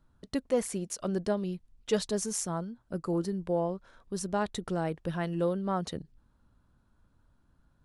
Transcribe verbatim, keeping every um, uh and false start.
took their seats on the dummy just as the sun, a golden ball, was about to glide behind Lone Mountain.